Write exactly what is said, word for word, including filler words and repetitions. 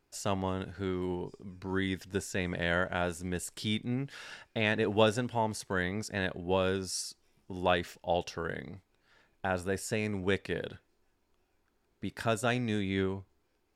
someone who breathed the same air as Miss Keaton, and it was in Palm Springs, and it was life-altering. As they say in Wicked, because I knew you,